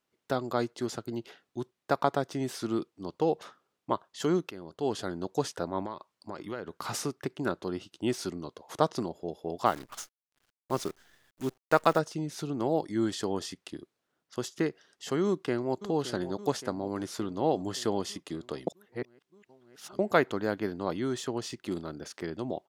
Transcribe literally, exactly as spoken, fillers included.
一旦外注先に売った形にするのと、まあ、所有権を当社に残したまま、まあ、いわゆる貸す的な取引にするのとふたつの方法があります。まず、売った形にするのを有償支給、そして所有権を当社に残したままにするのを無償支給と言います。今回取り上げるのは有償支給なんですけれども、